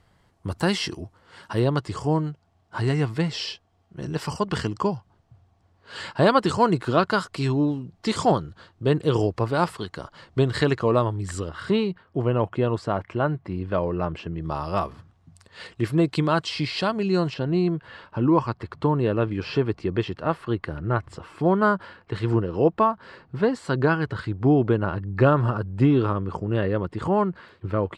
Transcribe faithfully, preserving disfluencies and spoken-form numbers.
מתישהו הים התיכון היה יבש, לפחות בחלקו. הים התיכון נקרא כך כי הוא תיכון בין אירופה ואפריקה, בין חלק העולם המזרחי ובין האוקיינוס האטלנטי והעולם שממערב. לפני כמעט שישה מיליון שנים, הלוח הטקטוני עליו יושבת יבשת אפריקה נע צפונה לכיוון אירופה, וסגר את החיבור בין האגם האדיר המכונה הים התיכון והאוקיינוס